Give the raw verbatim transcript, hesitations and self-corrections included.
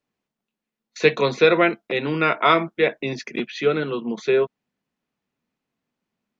Se conservan en una amplia inscripción en los museos.